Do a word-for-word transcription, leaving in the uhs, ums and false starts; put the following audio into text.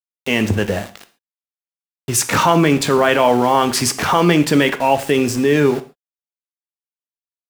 and the dead. He's coming to right all wrongs. He's coming to make all things new.